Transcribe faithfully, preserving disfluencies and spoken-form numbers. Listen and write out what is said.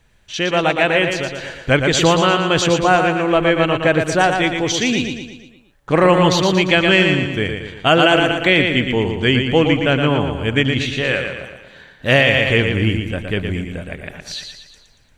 Faceva la carezza perché sua mamma e suo padre non l'avevano carezzata e così, cromosomicamente, all'archetipo dei Politano e degli Scher. Eh, che vita, che vita, ragazzi.